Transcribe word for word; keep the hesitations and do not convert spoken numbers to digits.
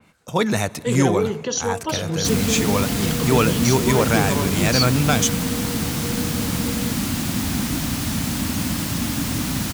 Hogy lehet igen, jól átkeretezni és jól, jól, jól, jól ráülni erre, mert nagyon